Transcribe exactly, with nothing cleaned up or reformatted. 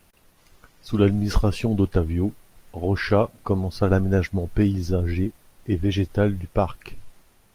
Sous l'administration d'Ottavio, Rocha commença l'aménagement paysager et végétal du parc.